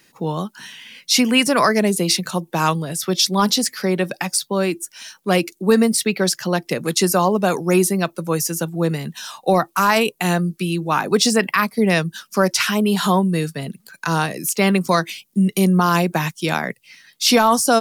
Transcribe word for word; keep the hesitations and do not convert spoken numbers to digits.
Cool. She leads an organization called Boundless, which launches creative exploits like Women Speakers Collective, which is all about raising up the voices of women, or I M B Y, which is an acronym for a tiny home movement, uh, standing for In My Backyard. She also